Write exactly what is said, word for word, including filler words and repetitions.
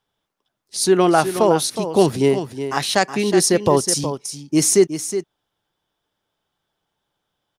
selon la force qui convient à chacune de ses parties, et c'est